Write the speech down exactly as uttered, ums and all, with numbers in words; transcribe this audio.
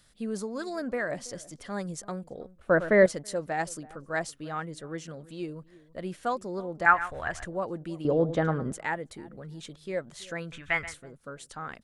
He was a little embarrassed as to telling his uncle, for affairs had so vastly progressed beyond his original view that he felt a little doubtful as to what would be the old gentleman's attitude when he should hear of the strange events for the first time.